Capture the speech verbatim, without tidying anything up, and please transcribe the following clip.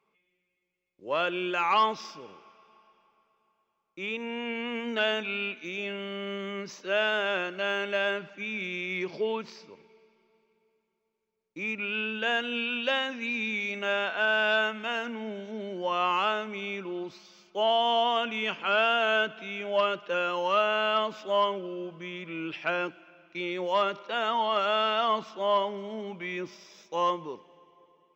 والعصر إن الإنسان لفي خسر إلا الذين آمنوا وعملوا الصالحات وتواصوا بالحق وتواصوا بالصبر